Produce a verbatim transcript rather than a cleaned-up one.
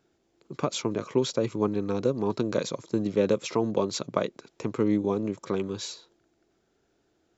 apart from their close ties with one another mountain Guides often develop strong bonds albeit temporary ones with climbers